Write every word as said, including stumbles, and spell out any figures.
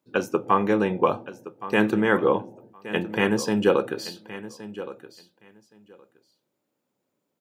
as the Pange Lingua, Tantum Ergo, and Panis Angelicus.